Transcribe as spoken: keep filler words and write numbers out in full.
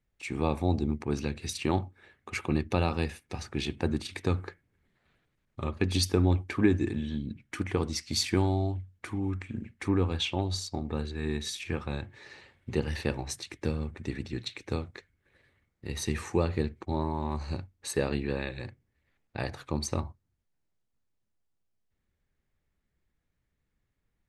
Tu vois, avant de me poser la question, que je connais pas la ref parce que j'ai pas de TikTok. En fait, justement, tous les, l- toutes leurs discussions, tout, tous leurs échanges sont basés sur euh, des références TikTok, des vidéos TikTok. Et c'est fou à quel point c'est arrivé à, à être comme ça.